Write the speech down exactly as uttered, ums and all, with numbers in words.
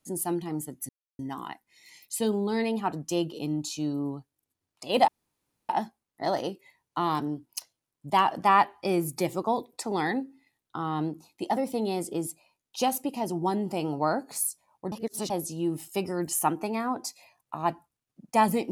and sometimes it's not. So learning how to dig into data, really, um, that that is difficult to learn. Um, the other thing is, is just because one thing works or because you've figured something out, uh, doesn't